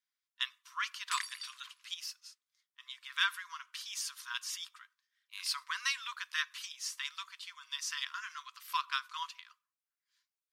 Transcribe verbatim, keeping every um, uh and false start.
and break it up into little pieces. And you give everyone a piece of that secret. And so when they look at their piece, they look at you and they say, I don't know what the fuck I've got here.